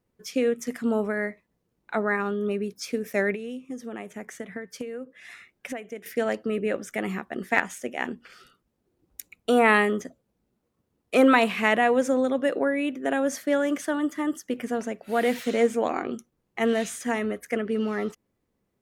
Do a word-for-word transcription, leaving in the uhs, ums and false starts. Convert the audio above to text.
to to come over around maybe two thirty is when I texted her too, because I did feel like maybe it was going to happen fast again. And in my head, I was a little bit worried that I was feeling so intense, because I was like, what if it is long? And this time it's going to be more intense.